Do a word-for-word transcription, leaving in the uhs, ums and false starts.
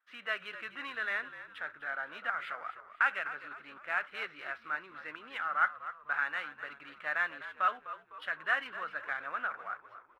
سی داگیرکردنی لەلایەن چەکدارانی داعشەوە ئەگەر بە زووترین کات هێزی ئاسمانی و زەمینی عێراق بەهانای بەرگریکارانی سوپا و چەکداری هۆزەکانەوە نەڕوات.